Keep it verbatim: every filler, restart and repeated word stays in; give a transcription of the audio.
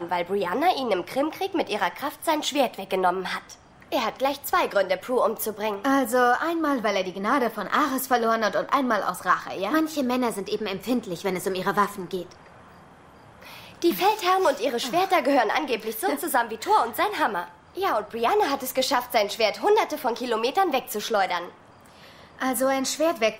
weil Brianna ihn im Krimkrieg mit ihrer Kraft sein Schwert weggenommen hat. Er hat gleich zwei Gründe, Prue umzubringen. Also einmal, weil er die Gnade von Ares verloren hat und einmal aus Rache, ja? Manche Männer sind eben empfindlich, wenn es um ihre Waffen geht. Die Feldherren und ihre Schwerter gehören angeblich so zusammen wie Thor und sein Hammer. Ja, und Brianna hat es geschafft, sein Schwert hunderte von Kilometern wegzuschleudern. Also ein Schwert weg